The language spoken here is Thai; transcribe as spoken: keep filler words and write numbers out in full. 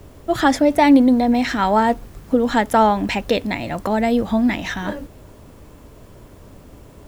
ลูกค้าช่วยแจ้งนิดนึงได้ไหมคะว่าคุณลูกค้าจองแพ็กเกจไหนแล้วก็ได้อยู่ห้องไหนคะ